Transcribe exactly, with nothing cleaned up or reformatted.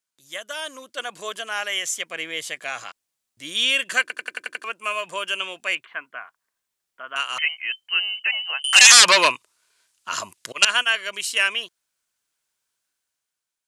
यदा नूतनभोजनालयस्य परिवेषकाः दीर्घकालावत् मम भोजनम् उपैक्षन्त तदा अभवम् अहं पुनः न गमिष्यामि।